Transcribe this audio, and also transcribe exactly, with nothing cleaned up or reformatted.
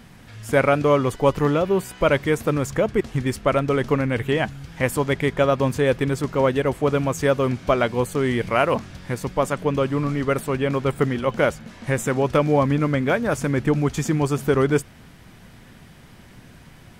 cerrando a los cuatro lados para que ésta no escape y disparándole con energía. Eso de que cada doncella tiene su caballero fue demasiado empalagoso y raro. Eso pasa cuando hay un universo lleno de femilocas. Ese Botamo a mí no me engaña, se metió muchísimos esteroides